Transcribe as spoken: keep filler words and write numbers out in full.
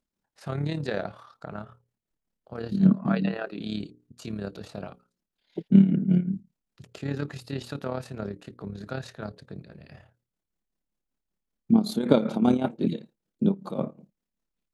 三軒茶屋かな。俺たちの間にあるいいチームだとしたら、うんうん、継続して人と合わせるので結構難しくなってくるんだよね。まあ、それからたまにあってね、どっか